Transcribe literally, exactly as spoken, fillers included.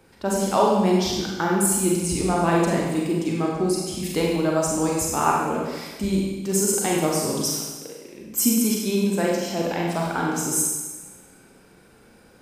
dass ich auch Menschen anziehe, die sich immer weiterentwickeln, die immer positiv denken oder was Neues wagen. Oder die, das ist einfach so, das zieht sich gegenseitig halt einfach an. Das ist